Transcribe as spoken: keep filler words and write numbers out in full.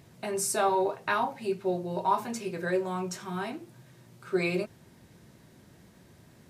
And so owl people will often take a very long time creating